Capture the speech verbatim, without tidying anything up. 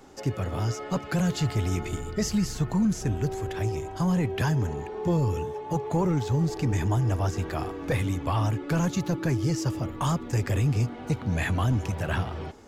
की परवाज अब कराची के लिए भी, इसलिए सुकून से लुत्फ उठाइए हमारे डायमंड, पर्ल और कोरल जोन्स की मेहमान नवाजी का। पहली बार कराची तक का ये सफर आप तय करेंगे एक मेहमान की तरह।